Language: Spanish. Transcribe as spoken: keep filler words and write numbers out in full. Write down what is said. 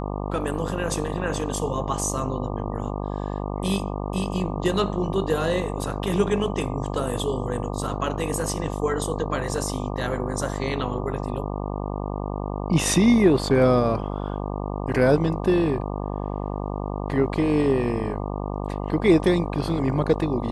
cambiando generaciones en generación, eso va pasando también, ¿verdad? Y, y, y yendo al punto ya de, o sea, ¿qué es lo que no te gusta de esos frenos? O sea, aparte de que sea sin esfuerzo, ¿te parece así, te da vergüenza ajena o algo por el estilo? Y sí, o sea, realmente creo que creo que entra incluso en la misma categoría